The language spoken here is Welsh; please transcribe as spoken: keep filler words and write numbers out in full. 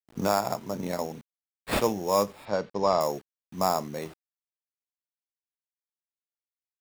Na, ma'n iawn. Sylwodd heb law, mam i.